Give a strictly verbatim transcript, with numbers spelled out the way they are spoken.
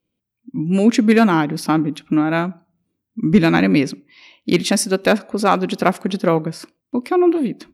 multibilionário, sabe? Tipo, não era bilionário mesmo. E ele tinha sido até acusado de tráfico de drogas, o que eu não duvido.